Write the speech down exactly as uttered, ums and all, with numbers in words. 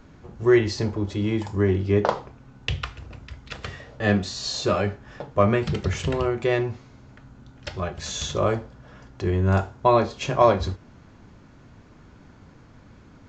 Really simple to use, really good. Um, so, by making the brush smaller again, like so, doing that, I like to, I like to